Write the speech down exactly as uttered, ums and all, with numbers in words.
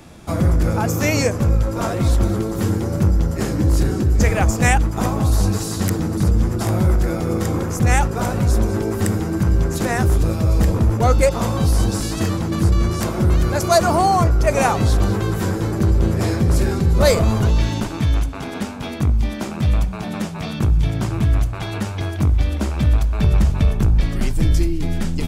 I see you. Check it out. Snap. Snap. Snap. Work it. Let's play the horn. Check it out. Play it. Breathing deep, you